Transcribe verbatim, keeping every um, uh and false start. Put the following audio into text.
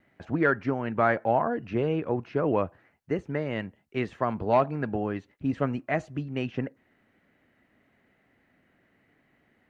We are joined by R J Ochoa. This man is from Blogging the Boys. He's from the S B Nation.